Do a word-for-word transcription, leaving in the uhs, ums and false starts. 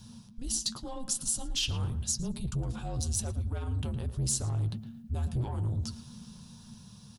Mist clogs the sunshine. Smoky dwarf houses heavy round on every side. Matthew Arnold.